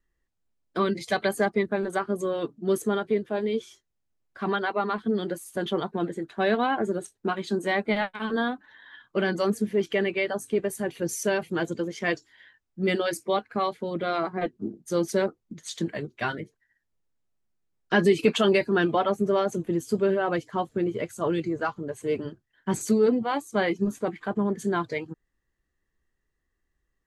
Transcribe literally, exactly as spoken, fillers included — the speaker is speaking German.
Und ich glaube, das ist auf jeden Fall eine Sache, so muss man auf jeden Fall nicht, kann man aber machen und das ist dann schon auch mal ein bisschen teurer. Also das mache ich schon sehr gerne. Und ansonsten, wofür ich gerne Geld ausgebe, ist halt für Surfen. Also dass ich halt mir ein neues Board kaufe oder halt so Surfen. Das stimmt eigentlich gar nicht. Also ich gebe schon Geld für mein Board aus und sowas und für das Zubehör, aber ich kaufe mir nicht extra unnötige Sachen. Deswegen. Hast du irgendwas? Weil ich muss, glaube ich, gerade noch ein bisschen nachdenken.